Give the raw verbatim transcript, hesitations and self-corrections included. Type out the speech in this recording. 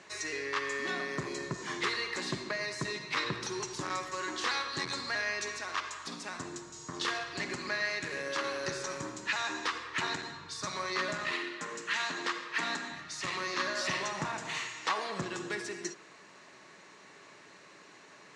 Hit it cause she basic. Hit it two times for the trap nigga made it. Two times. Trap nigga made it. It's a hot, hot summer, yeah. Hot, hot summer, yeah. Summer hot. I won't hit a basic bitch.